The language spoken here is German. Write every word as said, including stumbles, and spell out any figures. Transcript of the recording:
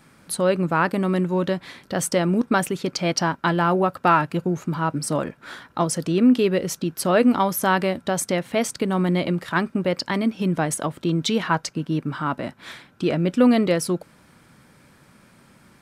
Zeugen wahrgenommen wurde, dass der mutmaßliche Täter Allahu Akbar gerufen haben soll. Außerdem gebe es die Zeugenaussage, dass der Festgenommene im Krankenbett einen Hinweis auf den Dschihad gegeben habe. Die Ermittlungen der so